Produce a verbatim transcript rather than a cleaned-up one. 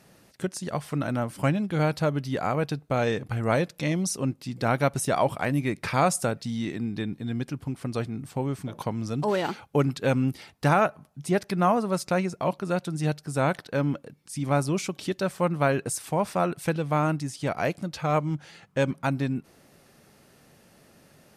kürzlich auch von einer Freundin gehört habe, die arbeitet bei, bei Riot Games und die, da gab es ja auch einige Caster, die in den, in den Mittelpunkt von solchen Vorwürfen gekommen sind. Oh ja. Und ähm, da, sie hat genauso was Gleiches auch gesagt und sie hat gesagt, ähm, sie war so schockiert davon, weil es Vorfälle waren, die sich ereignet haben ähm, an den